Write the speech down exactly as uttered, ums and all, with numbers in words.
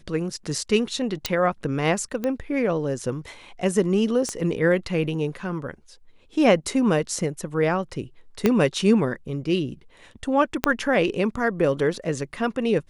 brings distinction to tear off the mask of imperialism as a needless and irritating encumbrance. He had too much sense of reality, too much humor, indeed, to want to portray empire builders as a company of